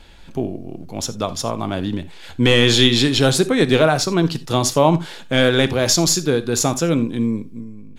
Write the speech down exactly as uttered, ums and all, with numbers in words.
Pas au concept d'âme sœur dans ma vie, mais, mais j'ai, j'ai, je sais pas, il y a des relations même qui te transforment. Euh, l'impression aussi de, de sentir une, une,